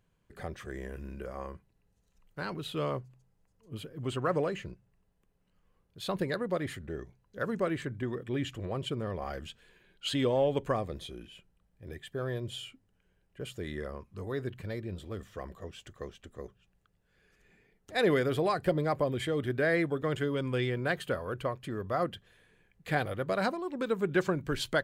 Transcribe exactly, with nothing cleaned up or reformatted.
the country, and uh, that was, uh, was it was a revelation. It's something everybody should do. Everybody should do at least once in their lives, see all the provinces and experience just the uh, the way that Canadians live from coast to coast to coast. Anyway, there's a lot coming up on the show today. We're going to, in the next hour, talk to you about Canada, but I have a little bit of a different perspective